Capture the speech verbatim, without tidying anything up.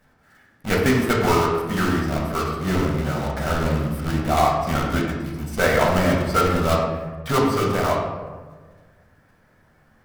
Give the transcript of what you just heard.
you know, things that were theories on first viewing, you know, Ariel and the three gods, you know, that you can say, oh man, you're setting it up two episodes out,